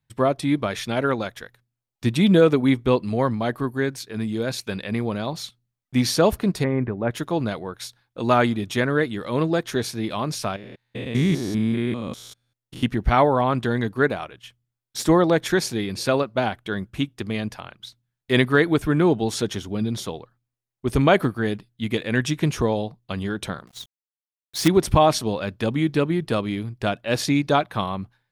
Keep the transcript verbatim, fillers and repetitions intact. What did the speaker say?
is brought to you by Schneider Electric. Did you know that we've built more microgrids in the U S than anyone else? These self-contained electrical networks allow you to generate your own electricity on site, keep your power on during a grid outage, store electricity and sell it back during peak demand times, integrate with renewables such as wind and solar. With a microgrid, you get energy control on your terms. See what's possible at w w w dot s e dot com